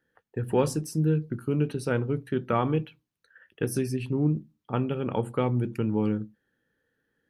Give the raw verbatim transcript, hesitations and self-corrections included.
Der Vorsitzende begründete seinen Rücktritt damit, dass er sich nun anderen Aufgaben widmen wolle.